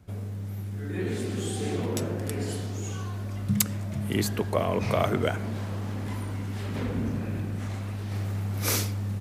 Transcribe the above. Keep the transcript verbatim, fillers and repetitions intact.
Istukaa, olkaa hyvä.